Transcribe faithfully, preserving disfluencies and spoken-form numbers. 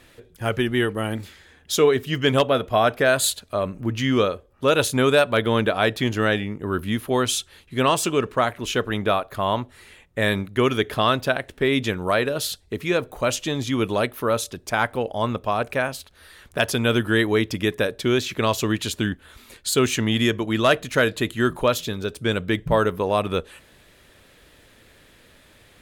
Happy to be here, Brian. So if you've been helped by the podcast, um, would you uh, let us know that by going to iTunes and writing a review for us? You can also go to practical shepherding dot com and go to the contact page and write us. If you have questions you would like for us to tackle on the podcast, that's another great way to get that to us. You can also reach us through social media, but we like to try to take your questions. That's been a big part of a lot of the